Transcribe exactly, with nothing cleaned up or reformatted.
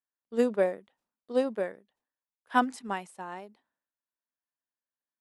Bluebird, bluebird, come to my side.